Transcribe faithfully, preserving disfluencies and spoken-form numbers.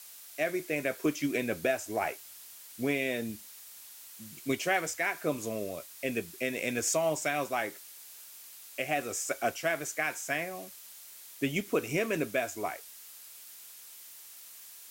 everything that puts you in the best light. When when Travis Scott comes on and the and, and the song sounds like it has a, a Travis Scott sound, then you put him in the best light.